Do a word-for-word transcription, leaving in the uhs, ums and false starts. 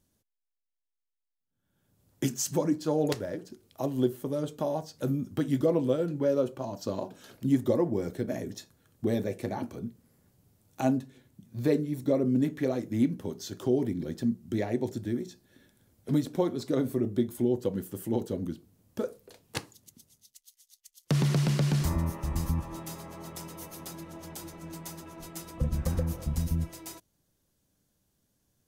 It's what it's all about. I live for those parts, and but you've got to learn where those parts are, and you've got to work them out where they can happen, and then you've got to manipulate the inputs accordingly to be able to do it. I mean, it's pointless going for a big floor tom if the floor tom goes, but.